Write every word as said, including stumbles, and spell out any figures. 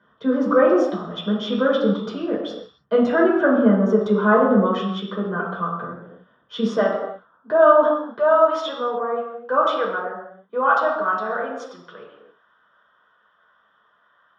To his great astonishment, she burst into tears, and turning from him as if to hide an emotion she could not conquer, she said, "Go, go, Mister Mowbray, go to your mother. You ought to have gone to her instantly."